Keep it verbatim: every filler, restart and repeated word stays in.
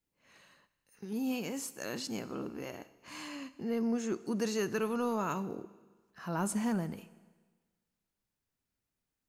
Mně je strašně blbě. Nemůžu udržet rovnováhu. Hlas Heleny.